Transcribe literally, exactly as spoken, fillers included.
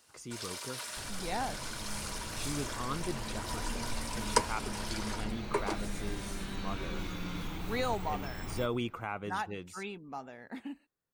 Roxy Roker? Yes. She was on the Jefferson, and she happened to be Lenny Kravitz's mother. Real mother. And Zoe Kravitz. Not dream mother.